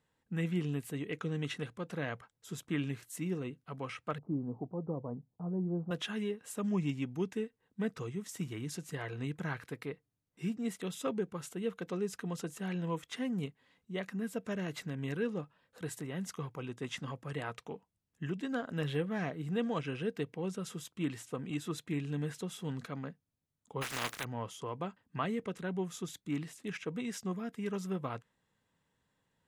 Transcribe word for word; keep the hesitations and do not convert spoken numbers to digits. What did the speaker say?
не вільницею економічних потреб, суспільних цілей або ж партійних уподобань, але й визначає саму її бути метою всієї соціальної практики. Гідність особи постає в католицькому соціальному вченні як незаперечне мірило християнського політичного порядку. Людина не живе і не може жити поза суспільством і суспільними стосунками. Кожна окрема особа має потребу в суспільстві, щоби існувати і розвивати.